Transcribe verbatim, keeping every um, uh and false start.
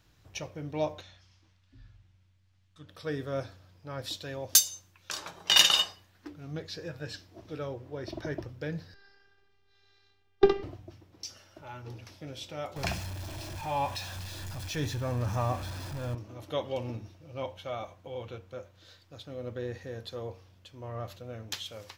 chopping block, good cleaver, knife steel. I'm going to mix it in this good old waste paper bin, and I'm going to start with heart. I've cheated on the heart. Um, I've got one, an ox heart ordered, but that's not going to be here till tomorrow afternoon, so